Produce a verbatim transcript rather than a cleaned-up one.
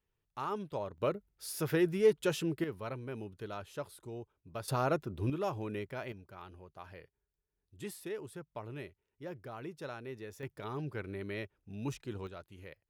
عام طور پر، سفیدئ چشم کے ورم میں مبتلا شخص کو بصارت دھندلا ہونے کا امکان ہوتا ہے، جس سے اسے پڑھنے یا گاڑی چلانے جیسے کام کرنے میں مشکل ہو جاتی ہے۔